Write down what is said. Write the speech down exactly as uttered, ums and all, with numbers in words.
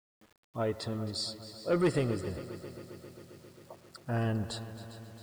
items, everything is there. And